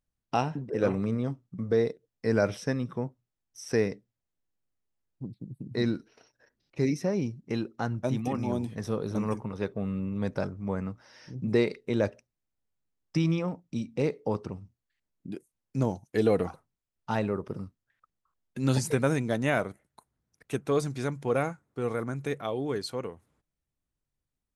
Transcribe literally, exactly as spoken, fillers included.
A, el Veo. aluminio, B, el arsénico, C, el... ¿Qué dice ahí? El antimonio. Antimonio. Eso, eso no lo Anti- conocía como un metal. Bueno. Ujú. D, el actinio y E, otro. Yo- No, el oro. Ah, el oro, perdón. Nos Ok. intentan engañar, que todos empiezan por A, pero realmente A U es oro.